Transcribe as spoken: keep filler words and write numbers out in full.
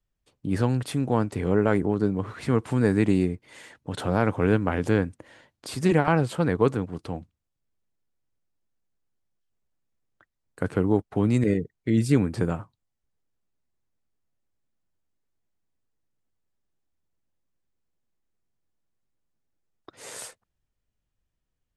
이성 친구한테 연락이 오든 뭐 흑심을 푸는 애들이 뭐 전화를 걸든 말든 지들이 알아서 쳐내거든 보통. 그러니까 결국 본인의 의지 문제다.